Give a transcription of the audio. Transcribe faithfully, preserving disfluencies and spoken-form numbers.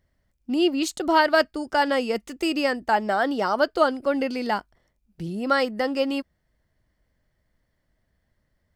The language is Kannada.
ನೀವ್ ಇಷ್ಟ್ ಭಾರವಾದ್ ತೂಕನ ಎತ್ತುತೀರಿ ಅಂತ ನಾನ್ ಯಾವತ್ತೂ ಅನ್ಕೊಂಡಿರ್ಲಿಲ್ಲ! ಭೀಮ ಇದ್ದಂಗೆ ನೀವು!